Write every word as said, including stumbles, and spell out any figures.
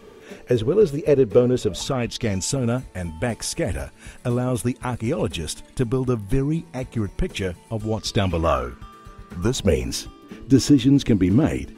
as well as the added bonus of side-scan sonar and backscatter, allows the archaeologist to build a very accurate picture of what's down below. This means decisions can be made